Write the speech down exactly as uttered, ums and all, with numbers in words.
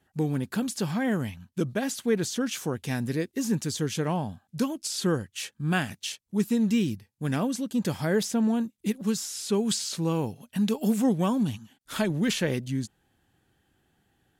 But when it comes to hiring, the best way to search for a candidate isn't to search at all. Don't search, match with Indeed. When I was looking to hire someone, it was so slow and overwhelming. I wish I had used